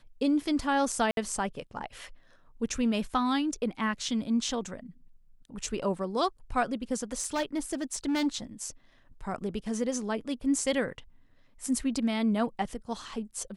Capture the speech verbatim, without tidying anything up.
infantile side of psychic life, which we may find in action in children, which we overlook partly because of the slightness of its dimensions, partly because it is lightly considered, since we demand no ethical heights of